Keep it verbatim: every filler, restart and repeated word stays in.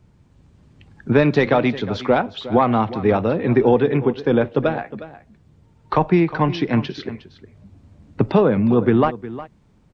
Then take out each of the scraps, one after the other, in the order in which they left the bag. Copy conscientiously. The poem will be like...